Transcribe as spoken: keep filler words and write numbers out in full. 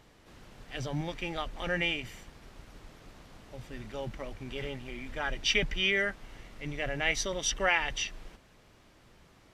as I'm looking up underneath. Hopefully the GoPro can get in here. You got a chip here, and you got a nice little scratch